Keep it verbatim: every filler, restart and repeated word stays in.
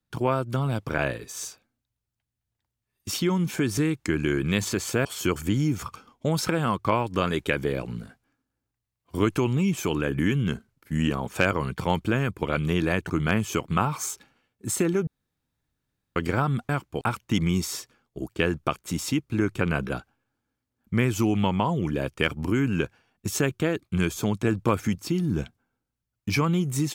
trois dans la presse. Si on ne faisait que le nécessaire pour survivre, on serait encore dans les cavernes. Retourner sur la Lune, puis en faire un tremplin pour amener l'être humain sur Mars, c'est le programme pour Artemis, auquel participe le Canada. Mais au moment où la Terre brûle, ces quêtes ne sont-elles pas futiles? J'en ai dit